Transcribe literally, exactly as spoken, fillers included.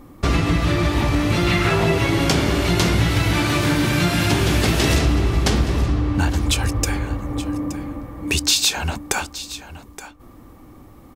나는 절대, 절대 미치지 않았다.